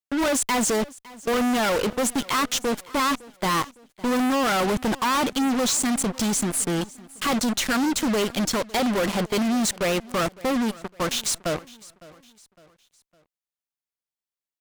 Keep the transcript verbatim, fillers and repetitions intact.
was as if, or no, it was the actual fact that Leonora, with an odd English sense of decency, had determined to wait until Edward had been in his grave for a full week before she spoke.